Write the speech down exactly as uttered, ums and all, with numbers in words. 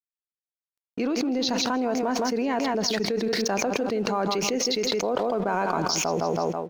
Эрүүл мэндийн шалтгааны улмаас цэргийн албанаас чөлөөлөгдөх залуучуудын тоо жилээс жилд буурахгүй байгааг онцлов.